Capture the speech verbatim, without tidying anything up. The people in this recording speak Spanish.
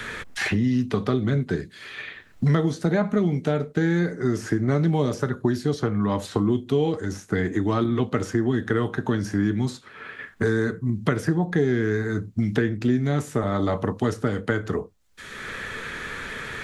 Sí, totalmente. Me gustaría preguntarte, eh, sin ánimo de hacer juicios en lo absoluto, este, igual lo percibo y creo que coincidimos. Eh, percibo que te inclinas a la propuesta de Petro.